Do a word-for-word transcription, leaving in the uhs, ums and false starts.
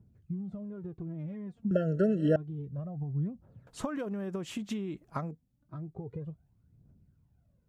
윤석열 대통령의 해외 순방 등 이야기 나눠보고요. 설 연휴에도 쉬지 않, 않고 계속